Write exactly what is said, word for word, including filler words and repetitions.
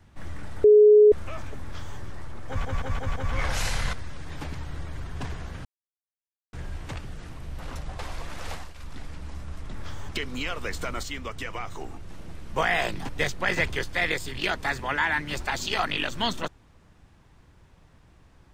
¿Qué mierda están haciendo aquí abajo? Bueno, después de que ustedes idiotas volaran mi estación y los monstruos